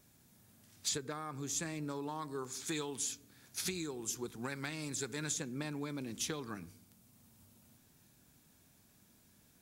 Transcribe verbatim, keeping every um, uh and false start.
Saddam Hussein no longer fills fields with remains of innocent men, women, and children.